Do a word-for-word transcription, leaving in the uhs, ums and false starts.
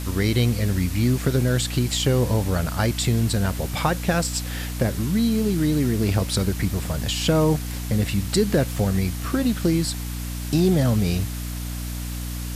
rating and review for the Nurse Keith Show over on iTunes and Apple Podcasts. That really, really, really helps other people find the show. And if you did that for me, pretty please email me